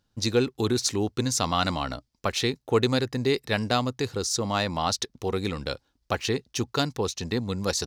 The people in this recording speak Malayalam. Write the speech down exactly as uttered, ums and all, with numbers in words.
ജികൾ ഒരു സ്ലൂപ്പിന് സമാനമാണ്, പക്ഷേ കൊടിമരത്തിന്റെ രണ്ടാമത്തെ ഹ്രസ്വമായ മാസ്റ്റ് പുറകിലുണ്ട്, പക്ഷേ ചുക്കാൻ പോസ്റ്റിന്റെ മുൻവശത്ത്.